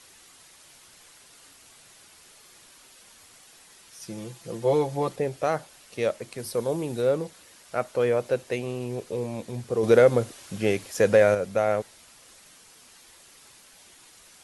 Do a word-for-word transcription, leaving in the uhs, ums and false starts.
Sim, eu vou, vou tentar, que, que se eu não me engano, a Toyota tem um, um programa de que você dá, dá